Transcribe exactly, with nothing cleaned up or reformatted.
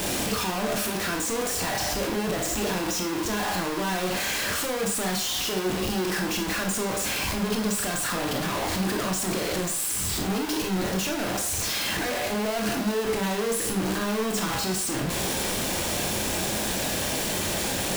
call for consult at bit.ly, that's bit.ly forward slash JP Coaching Consult, and we can discuss how I can help. You can also get this link in the show notes. Alright, I love you guys, and I will talk to you soon.